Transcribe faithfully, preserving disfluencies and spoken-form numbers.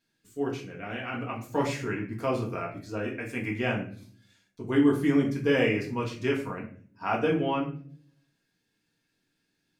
fortunate. I, I'm, I'm frustrated because of that, because I, I think, again, the way we're feeling today is much different. Had they won,